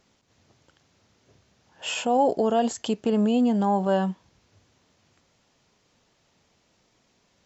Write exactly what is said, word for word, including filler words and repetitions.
шоу уральские пельмени новое